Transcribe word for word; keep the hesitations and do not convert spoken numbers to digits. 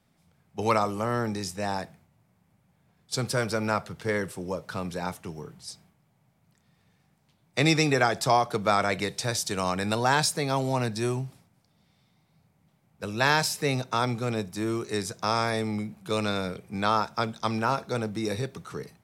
But what I learned is that sometimes I'm not prepared for what comes afterwards. Anything that I talk about, I get tested on. And the last thing I want to do, the last thing I'm going to do is I'm going to not, I'm, I'm not going to be a hypocrite.